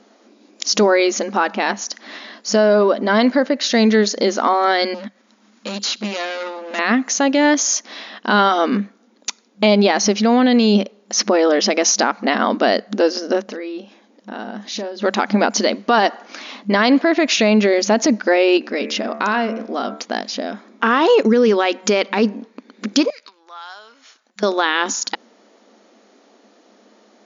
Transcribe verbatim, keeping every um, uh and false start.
stories and podcast. So Nine Perfect Strangers is on H B O Max, I guess. Um, and yeah, so if you don't want any spoilers, I guess stop now. But those are the three uh, shows we're talking about today. But Nine Perfect Strangers, that's a great, great show. I loved that show. I really liked it. I didn't love the last